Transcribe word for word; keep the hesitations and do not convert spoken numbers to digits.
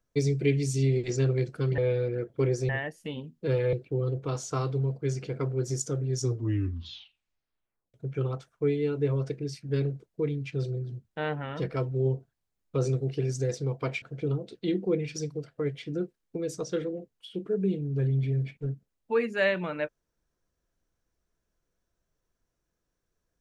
imprevisíveis, né, no meio do caminho. É, por exemplo, É, sim. é, que o ano passado uma coisa que acabou desestabilizando eles no campeonato foi a derrota que eles tiveram pro Corinthians mesmo, que Aham. acabou fazendo com que eles dessem uma parte do campeonato e o Corinthians, em contrapartida, começasse a jogar super bem dali em diante, né? Pois é, mano. É